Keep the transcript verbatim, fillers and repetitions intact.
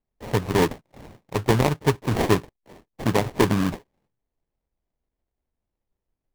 hyfryd, a dyna'r peth bwysig sydd ar dy fyd.